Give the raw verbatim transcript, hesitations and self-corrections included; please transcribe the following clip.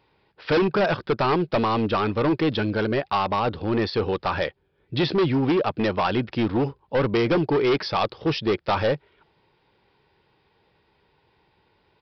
film کا اختتام تمام جانوروں کے جنگل میں آباد ہونے سے ہوتا ہے، جس میں یووی اپنے والد کی روح اور بیگم کو ایک ساتھ خوش دیکھتا ہے